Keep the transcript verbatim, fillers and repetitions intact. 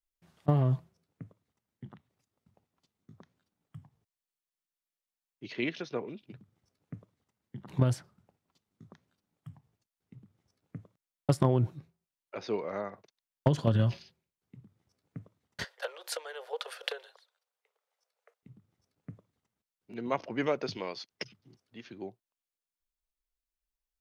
Aha. Wie kriege ich das nach unten? Was? Was nach unten? Achso, ah. Hausrat, ja. Dann nutze meine Worte für Dennis. Ne, mach, probier mal das mal aus. Die Figur.